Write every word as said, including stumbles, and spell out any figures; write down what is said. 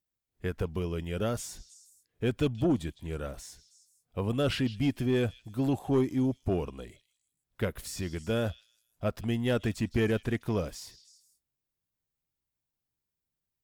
Это было не раз, это будет не раз. В нашей битве глухой и упорной. Как всегда, от меня ты теперь отреклась.